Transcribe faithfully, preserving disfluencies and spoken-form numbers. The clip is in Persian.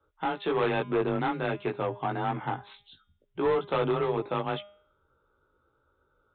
هرچه باید بدانم در کتابخانه ام هست. دور تا دور اتاقش